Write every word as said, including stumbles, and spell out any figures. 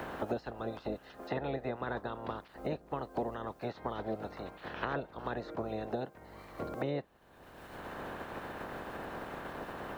પ્રદર્શન મળ્યું છે, જેના લીધે અમારા ગામમાં એક પણ કોરોનાનો કેસ પણ આવ્યો નથી. હાલ અમારી સ્કૂલની અંદર બે